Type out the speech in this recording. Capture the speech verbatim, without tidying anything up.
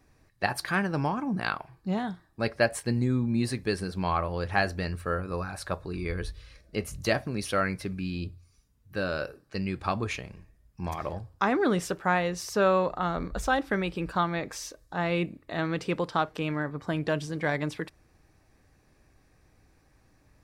that's kind of the model now. Yeah. Like, that's the new music business model. It has been for the last couple of years. It's definitely starting to be the the new publishing model. I'm really surprised. So um, aside from making comics, I am a tabletop gamer. I've been playing Dungeons and Dragons for